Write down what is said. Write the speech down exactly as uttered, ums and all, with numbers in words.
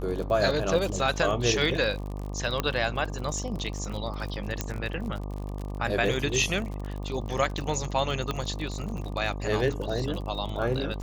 Böyle bayağı evet evet zaten şöyle sen orada Real Madrid'i nasıl yeneceksin? Ona hakemler izin verir mi? Hani evet, ben öyle evet. düşünüyorum. O Burak Yılmaz'ın falan oynadığı maçı diyorsun değil mi? Bu bayağı penaltı evet, pozisyonu aynen, falan vardı. Aynen. Evet.